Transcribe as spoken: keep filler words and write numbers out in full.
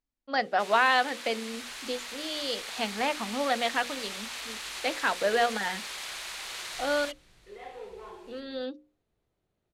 เหมือนแบบว่ามันเป็นดิสนีย์แห่งแรกของโลกเลยไหมคะคุณหญิงได้ข่าวแว่วๆมาเอออืม